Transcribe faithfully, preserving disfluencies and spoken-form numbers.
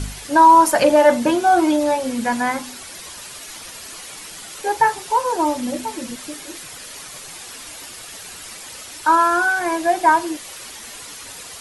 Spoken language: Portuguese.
Nossa, ele era bem novinho ainda, né? Você tá com qual nome mesmo, amigo? Ah, é verdade.